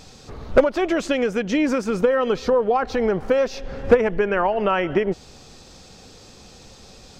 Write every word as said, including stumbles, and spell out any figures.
And what's interesting is that Jesus is there on the shore watching them fish. They had been there all night, didn't